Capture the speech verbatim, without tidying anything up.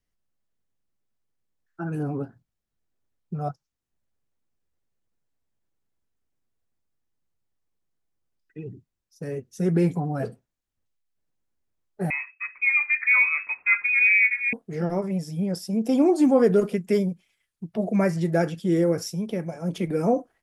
Caramba. Nossa, sei, sei bem como é. É, jovenzinho, assim. Tem um desenvolvedor que tem um pouco mais de idade que eu, assim, que é antigão.